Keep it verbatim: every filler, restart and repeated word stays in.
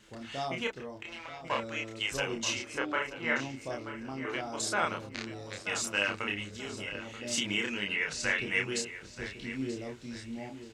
quant'altro, eh, proprio non far mancare место проведения Всемирной универсальной выставки.